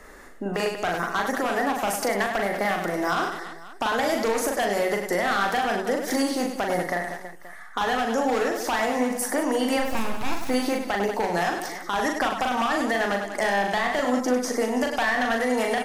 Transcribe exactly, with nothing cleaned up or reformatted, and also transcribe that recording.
Back பண்ணலாம். அதுக்கு வந்து நான் ஃபர்ஸ்ட் என்ன பண்ணிருக்கேன் அப்படின்னா பழைய தோசைக்கல்லை எடுத்து அதை வந்து ஃப்ரீ ஹீட் பண்ணியிருக்கேன். அதை வந்து ஒரு ஃபைவ் மினிட்ஸ்க்கு மீடியம் ஃப்ரீ ஹீட் பண்ணிக்கோங்க. அதுக்கப்புறமா இந்த நம்ம பேட்டர் ஊற்றி வச்சிருக்க இந்த பேனை வந்து நீங்கள் என்ன